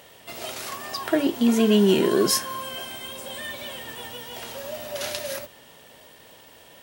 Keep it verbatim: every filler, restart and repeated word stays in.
It's pretty easy to use.